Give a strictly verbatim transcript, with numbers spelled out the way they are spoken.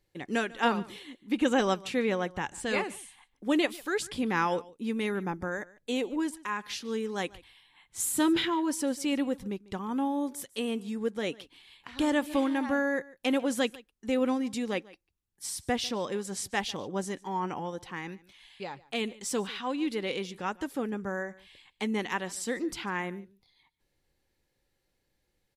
No, um, because I love trivia like that. So yes. When it first came out, you may remember, it was actually like somehow associated with McDonald's, and you would like get a oh, yeah. phone number, and it was like they would only do like special. It was a special. It wasn't on all the time. Yeah. And so how you did it is you got the phone number, and then at a certain time,